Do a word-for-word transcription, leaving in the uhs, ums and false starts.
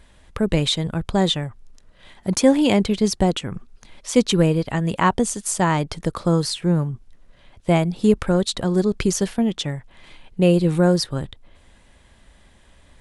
probation, or pleasure, until he entered his bedroom, situated on the opposite side to the closed room. Then he approached a little piece of furniture made of rosewood.